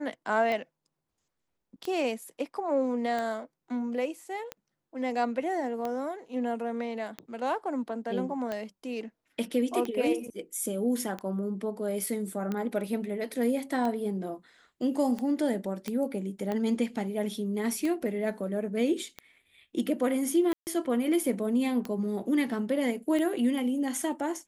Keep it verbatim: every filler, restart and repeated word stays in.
a ver, ¿qué es? Es como una un blazer, una campera de algodón y una remera, ¿verdad? Con un pantalón Sí. como de vestir. Es que viste que Ok, hoy se, se usa como un poco eso informal. Por ejemplo, el otro día estaba viendo un conjunto deportivo que literalmente es para ir al gimnasio, pero era color beige, y que por encima de eso, ponele, se ponían como una campera de cuero y unas lindas zapas,